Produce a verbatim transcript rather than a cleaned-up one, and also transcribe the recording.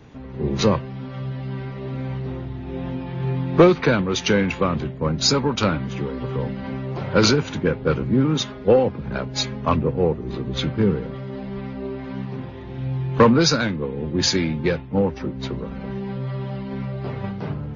pulls up. Both cameras change vantage points several times during the film, as if to get better views, or perhaps under orders of a superior. From this angle, we see yet more troops arrive.